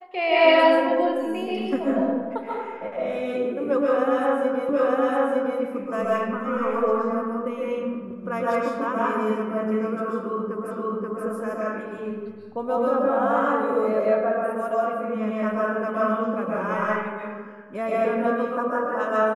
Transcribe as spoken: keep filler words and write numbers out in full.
Aquelas assim, É, e no meu caso, no meu caso, a dificuldade é maior, já não tem para estudar mesmo, para tirar o estudo, ter o estudo, ter você sabe que, como eu trabalho, é para fora da minha casa, eu trabalho no trabalho, e aí eu não estou trabalhando